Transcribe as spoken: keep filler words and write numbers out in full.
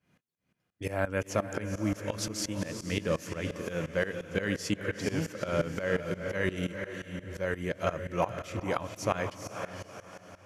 Yeah, that's something we've also seen at Madoff, right? Uh, very, very secretive, uh, very, very, very uh, blocked to the outside.